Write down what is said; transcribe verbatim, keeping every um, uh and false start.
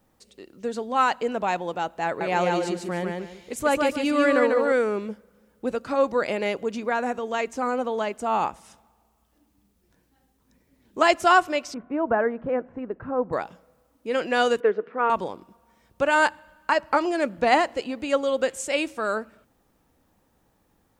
There's a lot in the Bible about that. Reality is your friend. friend. It's, it's like, like if, if you were in a room with a cobra in it, would you rather have the lights on or the lights off? Lights off makes you feel better. You can't see the cobra. You don't know that there's a problem. But I, I, I'm going to bet that you'd be a little bit safer